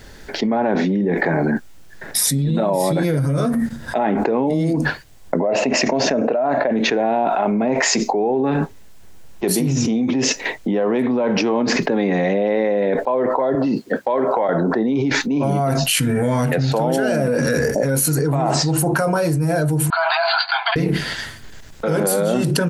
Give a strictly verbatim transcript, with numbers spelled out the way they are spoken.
Que maravilha, cara. Sim, que da hora. Sim, uhum. Ah, então e... agora você tem que se concentrar, cara, em tirar a Maxi-Cola, que é bem Sim. simples, e a Regular Jones, que também é Power Chord, é Power Chord, não tem nem riff, nem riff. Ótimo, riff. ótimo. É só então um... já era. É, essas, eu vou, vou focar mais, né? Eu vou focar nessas também. Uhum. Antes de também